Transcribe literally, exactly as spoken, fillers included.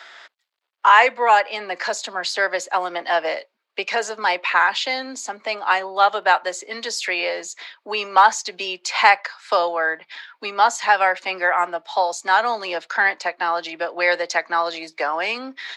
I brought in the customer service element of it. Because of my passion, something I love about this industry is we must be tech forward. We must have our finger on the pulse, not only of current technology, but where the technology is going.